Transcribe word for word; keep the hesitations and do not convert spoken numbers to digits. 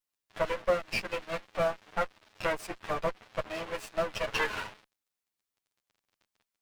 Kalimba initially meant a Hut classic product, the name is now generic.